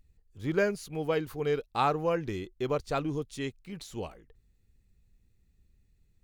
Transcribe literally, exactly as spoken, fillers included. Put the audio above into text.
Reliance mobile ফোনের আর ওয়ার্ল্ডে এবার চালু হচ্ছে কিডস ওয়ার্ল্ড